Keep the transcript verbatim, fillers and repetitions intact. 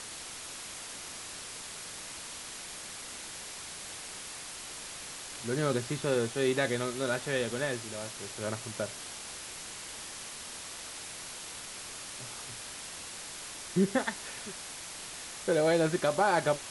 Lo único que sí yo, yo diría que no, no la lleve con él si lo, se van a juntar. Pero bueno, si capaz, capaz